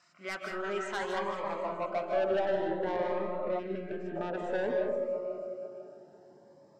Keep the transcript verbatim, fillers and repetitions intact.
La crudeza, digamos, de la convocatoria y no realmente sumarse.